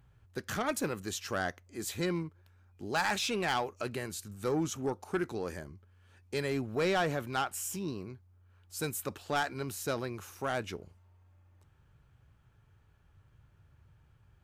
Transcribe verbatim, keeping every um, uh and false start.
The content of this track is him lashing out against those who are critical of him in a way I have not seen since the platinum-selling Fragile.